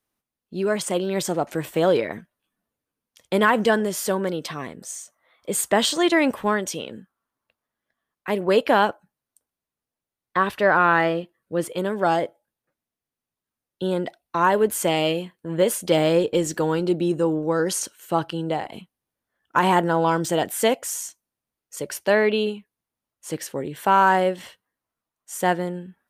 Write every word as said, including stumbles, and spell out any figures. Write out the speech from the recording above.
you are setting yourself up for failure. And I've done this so many times, especially during quarantine. I'd wake up after I was in a rut and I would say, this day is going to be the worst fucking day. I had an alarm set at six, six thirty, six forty-five, seven,